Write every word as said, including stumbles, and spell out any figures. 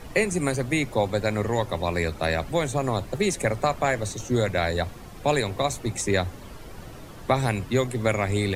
Ensimmäisen viikon on vetänyt ruokavaliota ja voin sanoa, että viisi kertaa päivässä syödään ja paljon kasviksia, vähän jonkin verran hiil,